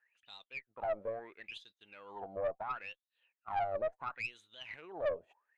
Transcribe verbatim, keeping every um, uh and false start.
topic, but I'm very interested to know a little more about it. Our next topic is the Halo